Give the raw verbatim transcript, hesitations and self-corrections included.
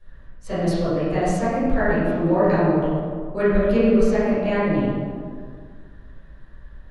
said Miss Woodley, that a second parting from Lord Elmwood would but give you a second agony.